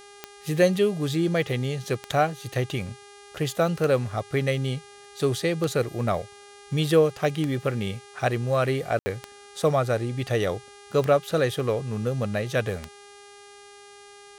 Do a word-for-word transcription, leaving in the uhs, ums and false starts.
जिदाइनजौ गुजि मायथाइनि जोबथा जिथाइथिं खृष्टान धोरोम हाबफैनायनि जौसे बोसोर उनाव मिज' थागिबिफोरनि हारिमुआरि आरो समाजारि बिथायाव गोब्राब सोलाय-सोल' नुनो मोननाय जादों।